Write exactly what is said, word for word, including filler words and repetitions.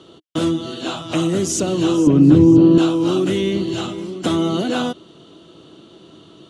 ऐसा वो नूरी तारा